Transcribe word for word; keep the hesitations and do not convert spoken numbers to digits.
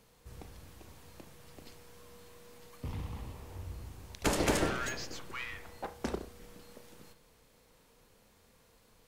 Terrorists win.